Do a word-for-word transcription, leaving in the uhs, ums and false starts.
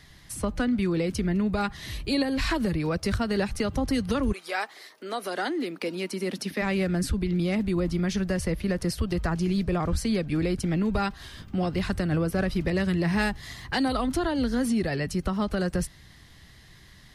خاصة بولاية منوبة إلى الحذر واتخاذ الاحتياطات الضرورية نظرا لإمكانية ارتفاع منسوب المياه بوادي مجردة سافلة السد التعديلي بالعروسية بولاية منوبة، موضحة الوزارة في بلاغ لها أن الأمطار الغزيرة التي تهاطلت